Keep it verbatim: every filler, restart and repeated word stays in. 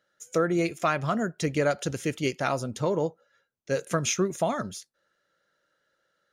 thirty-eight thousand five hundred to get up to the fifty-eight thousand total that from Schrute Farms.